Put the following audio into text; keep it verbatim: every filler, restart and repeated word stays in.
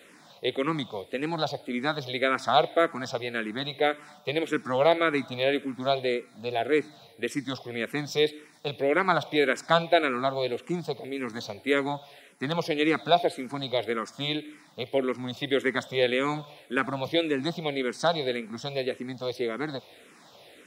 Económico. Tenemos las actividades ligadas a ARPA, con esa Bienal Ibérica. Tenemos el programa de itinerario cultural de, de la red de sitios cluniacenses. El programa Las Piedras Cantan a lo largo de los quince caminos de Santiago. Tenemos, señoría, plazas sinfónicas de la Hostil eh, por los municipios de Castilla y León. La promoción del décimo aniversario de la inclusión del yacimiento de Siega Verde.